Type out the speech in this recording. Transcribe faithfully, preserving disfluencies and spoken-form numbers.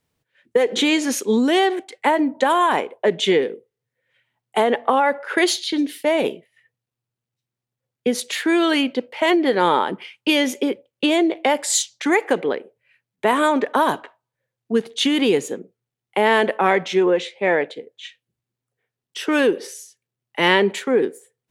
that Jesus lived and died a Jew, and our Christian faith is truly dependent on, is it inextricably bound up with Judaism and our Jewish heritage. Truce and truth